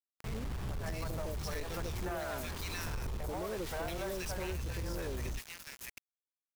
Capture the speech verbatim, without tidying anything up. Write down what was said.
Por eso, por eso,